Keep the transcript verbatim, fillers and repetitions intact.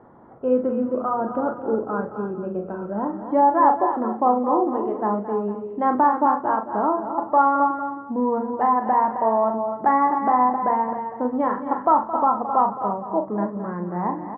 A W R dot org ไม่เกี่ยวกับเราจอระบบหนังฟองโน้ไม่เกี่ยวกับเรานำบ้าบ้าสับต่อปอมัวบ้าบ้าปอนบ้าบ้าบ้าส่วนใหญ่ปอปอปอปอกุกนักมันนะ